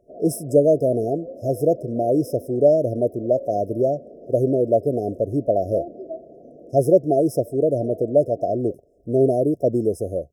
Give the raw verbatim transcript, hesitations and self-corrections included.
اس جگہ کا نام حضرت مائی صفورہ رحمۃ اللہ قادریہ رحمہ اللہ کے نام پر ہی پڑا ہے۔ حضرت مائی صفورہ رحمۃ اللہ کا تعلق نوناری قبیلے سے ہے۔